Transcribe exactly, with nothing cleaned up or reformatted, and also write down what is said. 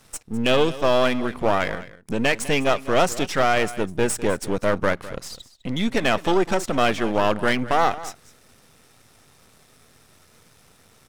No thawing required. The next thing up for us to try is the biscuits with our breakfast. And you can now fully customize your wild grain box.